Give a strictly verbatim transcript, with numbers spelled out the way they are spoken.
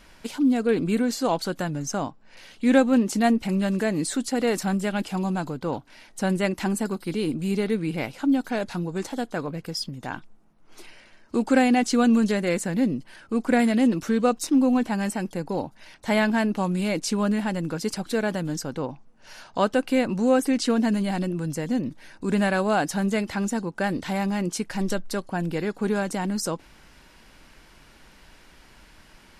협력을 미룰 수 없었다면서 유럽은 지난 백 년간 수차례 전쟁을 경험하고도 전쟁 당사국끼리 미래를 위해 협력할 방법을 찾았다고 밝혔습니다. 우크라이나 지원 문제에 대해서는 우크라이나는 불법 침공을 당한 상태고 다양한 범위의 지원을 하는 것이 적절하다면서도 어떻게 무엇을 지원하느냐 하는 문제는 우리나라와 전쟁 당사국 간 다양한 직간접적 관계를 고려하지 않을 수 없다.